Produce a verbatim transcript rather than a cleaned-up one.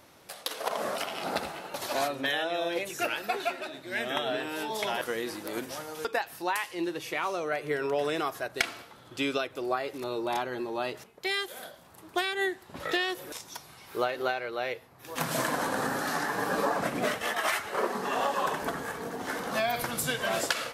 Manually. You grind this shit? You grind no, it? That's crazy, dude. Put that flat into the shallow right here and roll in off that thing. Do like the light and the ladder and the light. Death, ladder, death. Light, ladder, light. Yeah, that's been sitting in this.